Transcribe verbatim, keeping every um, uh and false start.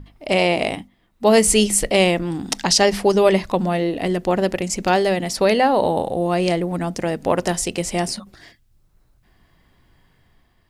Eh, ¿Vos decís, eh, allá el fútbol es como el, el deporte principal de Venezuela o, o hay algún otro deporte así que sea su...